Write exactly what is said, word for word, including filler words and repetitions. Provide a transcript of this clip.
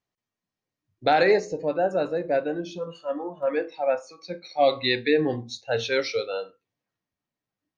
برای استفاده از اعضای بدنشان همه و همه توسط کاگبه منتشر شدند.